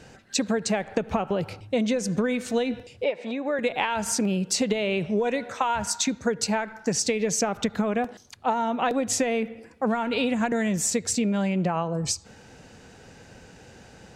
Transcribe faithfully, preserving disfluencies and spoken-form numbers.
to protect the public. And just briefly, if you were to ask me today what it costs to protect the state of South Dakota, um, I would say around eight hundred sixty million dollars.